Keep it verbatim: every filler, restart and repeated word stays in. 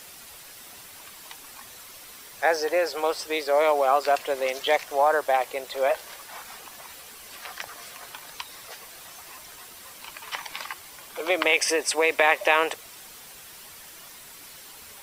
As it is, most of these oil wells, after they inject water back into it, if it makes its way back down to